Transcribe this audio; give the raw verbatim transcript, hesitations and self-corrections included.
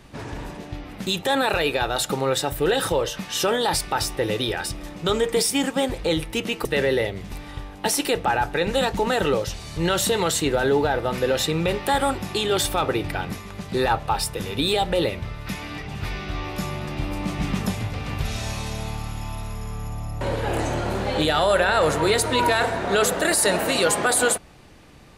Y tan arraigadas como los azulejos son las pastelerías, donde te sirven el típico de Belém. Así que para aprender a comerlos, nos hemos ido al lugar donde los inventaron y los fabrican, la Pastelería Belém. Y ahora os voy a explicar los tres sencillos pasos